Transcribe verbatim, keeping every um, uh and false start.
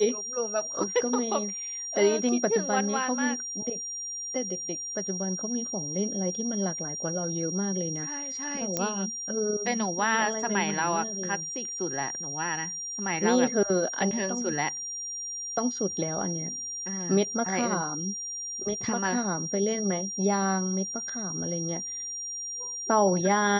หลุมๆแบบ เออก็มี เอแต่อจริงคิดๆปัจถึงจุบันนี้เขามีวันๆมากเด็กแต่เด็กๆปัจจุบันเขามีของเล่นอะไรที่มันหลากหลายกว่าเราเยอะมากเลยนะใช่ใช่แบบว่าจริงเออแต่หนูว่ามีอะไรสใมัยหม่เราอะๆมากเลยคลาสสิกสุดแหละหนูว่านะสมัยเราแบบนี่เธอบันเทิอันนี้ต้องงสุดแหละต้องสุดแล้วอันเนี้ยอ่าเม็ดมะขามอะไรเอ่ยเม็ดมะทำมาขามไปเล่นไหมยางเม็ดมะขามอะไรเงี้ยเป่ายา